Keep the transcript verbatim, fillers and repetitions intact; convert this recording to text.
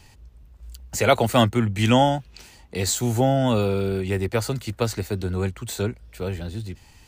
c'est là qu'on fait un peu le bilan. Et souvent, il euh, y a des personnes qui passent les fêtes de Noël toutes seules. Tu vois, je viens juste d'y